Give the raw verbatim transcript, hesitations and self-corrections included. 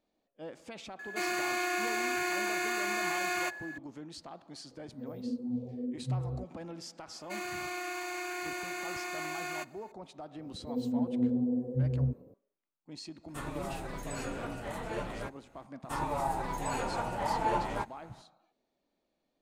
é, fechar toda a cidade. E aí ainda veio ainda mais o apoio do governo do estado, com esses dez milhões. Eu estava acompanhando a licitação, o prefeito está licitando mais uma boa quantidade de emulsão asfáltica, né, que é o conhecido como Rinche, as obras de pavimentação, as bairros.